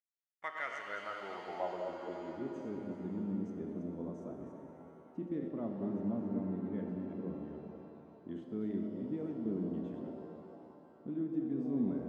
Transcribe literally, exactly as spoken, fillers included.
показывая на голову молоденькой девицы с длинными светлыми волосами. Теперь, правда, измазанной грязью и кровью. И что им и делать было нечего. Люди безумные.